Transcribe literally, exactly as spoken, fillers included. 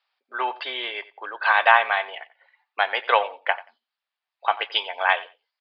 รูปที่คุณลูกค้าได้มาเนี่ยมันไม่ตรงกับความเป็นจริงอย่างไร